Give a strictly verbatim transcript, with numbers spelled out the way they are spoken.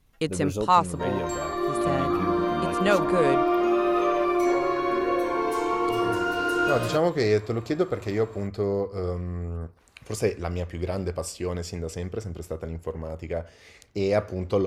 It's impossible, he said. It's no good. No, diciamo che te lo chiedo perché io appunto, um, forse la mia più grande passione sin da sempre è sempre stata l'informatica e appunto